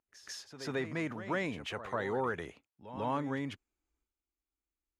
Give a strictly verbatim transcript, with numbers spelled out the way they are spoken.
So they've made range a priority. Long-range